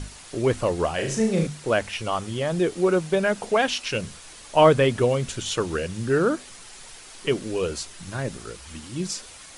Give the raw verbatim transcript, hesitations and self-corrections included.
With a rising inflection on the end, it would have been a question. Are they going to surrender? It was neither of these.